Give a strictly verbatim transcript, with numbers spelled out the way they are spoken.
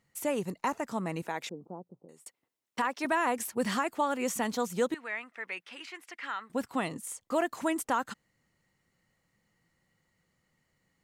safe and ethical manufacturing practices. Pack your bags with high-quality essentials you'll be wearing for vacations to come with Quince. Go to quince dot com.